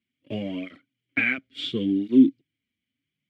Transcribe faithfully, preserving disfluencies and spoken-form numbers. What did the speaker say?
are absolute